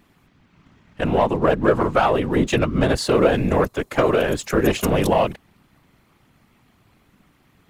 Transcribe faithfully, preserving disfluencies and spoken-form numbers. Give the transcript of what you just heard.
And while the Red River Valley region of Minnesota and North Dakota has traditionally logged